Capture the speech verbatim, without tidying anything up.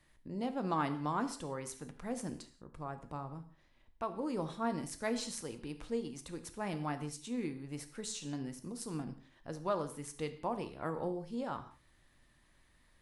"Never mind my stories for the present," replied the barber, "but will your Highness graciously be pleased to explain why this Jew, this Christian, and this Mussulman, as well as this dead body, are all here?"